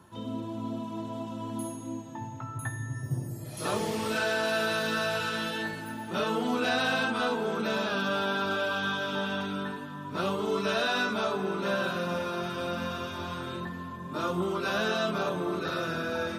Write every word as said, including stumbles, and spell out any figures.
مولاي